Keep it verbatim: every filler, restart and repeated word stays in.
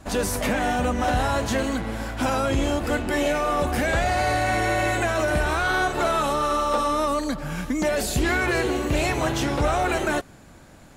Just can't imagine how you could be okay now that I'm gone. Guess you didn't mean what you wrote in that